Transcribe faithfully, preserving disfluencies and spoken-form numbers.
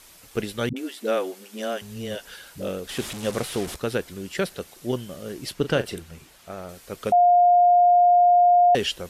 признаюсь, да, у меня не э, все-таки не образцово-показательный участок, он э, испытательный. А так как там